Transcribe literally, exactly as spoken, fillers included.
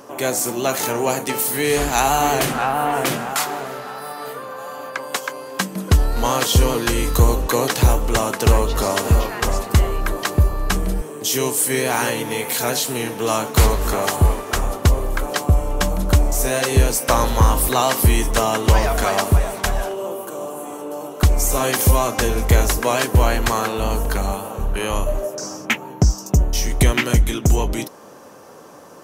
قاز الاخر وحدي فيها ماجولي كوكو تحب لا دروكا شوفي عينيك خشمي بلا كوكا سيريوس طمع في لا فيدا لوكا صيفة الكاس باي باي ما لوكا. J'suis qu'un mec, il boit bit